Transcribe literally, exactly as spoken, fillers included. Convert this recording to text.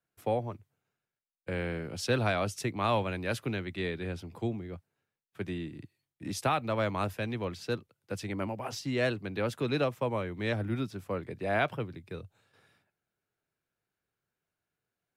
forhånd. Øh, og selv har jeg også tænkt meget over, hvordan jeg skulle navigere i det her som komiker. Fordi i starten, der var jeg meget fandenivold selv. Der tænkte jeg, man må bare sige alt, men det er også gået lidt op for mig, jo mere jeg har lyttet til folk, at jeg er privilegeret.